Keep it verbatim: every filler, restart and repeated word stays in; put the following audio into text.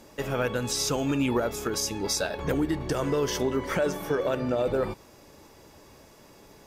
If have I done so many reps for a single set. Then we did dumbbell shoulder press for another